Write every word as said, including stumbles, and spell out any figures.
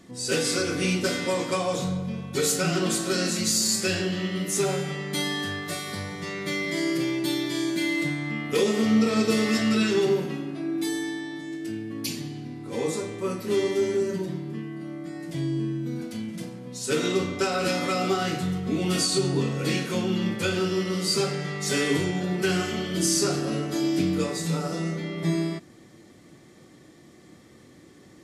Se è servita a qualcosa questa nostra esistenza, dove andrà, dove andremo, cosa poi troveremo? Se lottare avrà mai una sua ricompensa, se un'ansia ti costa.